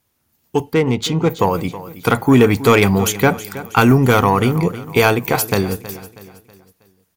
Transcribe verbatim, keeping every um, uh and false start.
Ottenne cinque podi, tra cui la vittoria a Mosca, a Lungaroring e alle Castellet.